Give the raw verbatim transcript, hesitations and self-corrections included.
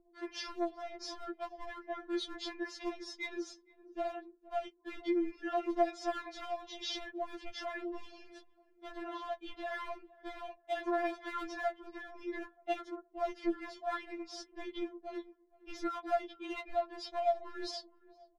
Ritual lights for other members within the space is that, like the new films that Scientology should want to try to leave, but it'll not be down. They don't ever have contact with their leader, ever, like through his writings. They do, but he's not right to be any of his followers.